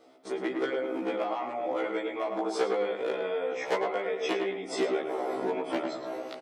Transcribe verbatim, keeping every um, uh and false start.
Se vidite de la anul revenim la bursele școlare cele inițiale. Vă mulțumesc!